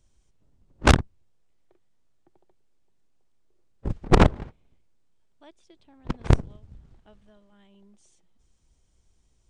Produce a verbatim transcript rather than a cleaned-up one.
Let's determine the slope of the lines